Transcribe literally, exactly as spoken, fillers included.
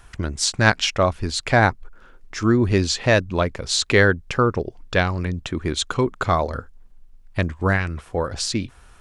snatched off his cap, drew his head like a scared turtle down into his coat collar, and ran for a seat.